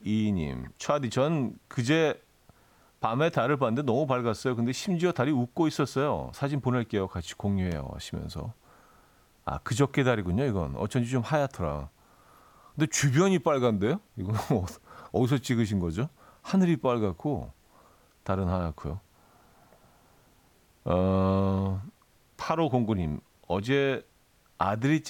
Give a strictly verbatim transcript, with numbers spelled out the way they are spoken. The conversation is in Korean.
이님, 차디, 전 그제 밤에 달을 봤는데 너무 밝았어요. 근데 심지어 달이 웃고 있었어요. 사진 보낼게요. 같이 공유해요. 하시면서. 아, 그저께 달이군요. 이건 어쩐지 좀 하얗더라. 근데 주변이 빨간데요? 이건 어디서 찍으신 거죠? 하늘이 빨갛고 달은 하얗고요. 어, 팔오공구 님, 어제 아들이